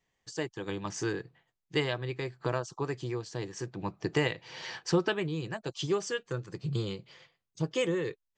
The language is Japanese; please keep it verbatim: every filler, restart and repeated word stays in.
したいっていうのがあります。で、アメリカ行くからそこで起業したいですって思ってて、そのためになんか起業するってなった時に、かける